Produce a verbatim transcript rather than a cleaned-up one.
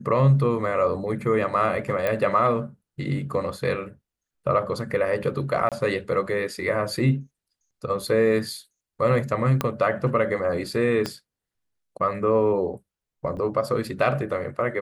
pronto, me agradó mucho llamar, que me hayas llamado y conocer todas las cosas que le has hecho a tu casa y espero que sigas así. Entonces, bueno, estamos en contacto para que me avises cuando, cuando paso a visitarte y también para que